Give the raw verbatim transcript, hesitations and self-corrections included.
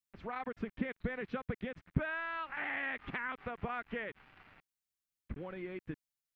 Robertson can't finish up against Bell and count the bucket. twenty-eight to